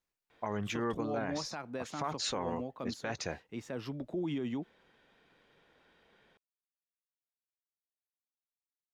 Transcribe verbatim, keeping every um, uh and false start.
or endurable less. A fat sorrow is better. Et ça joue beaucoup au yo-yo.